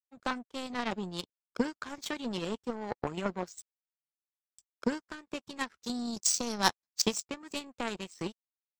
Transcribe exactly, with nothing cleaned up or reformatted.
関係並びに空間処理に影響を及ぼす。空間的な不均一性はシステム全体で推